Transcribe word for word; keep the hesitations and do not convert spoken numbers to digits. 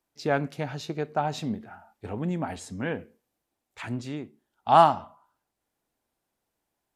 지 않게 하시겠다 하십니다. 여러분, 이 말씀을 단지 아